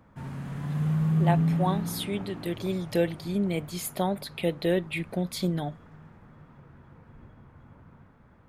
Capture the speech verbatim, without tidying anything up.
La pointe sud de l'île Dolgi n'est distante que de du continent.